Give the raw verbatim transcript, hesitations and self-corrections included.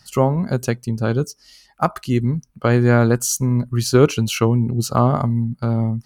Strong äh, Tag Team Titles abgeben bei der letzten Resurgence Show in den U S A am äh,